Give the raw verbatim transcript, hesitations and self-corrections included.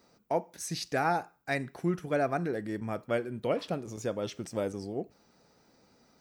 ob sich da ein kultureller Wandel ergeben hat. Weil in Deutschland ist es ja beispielsweise so,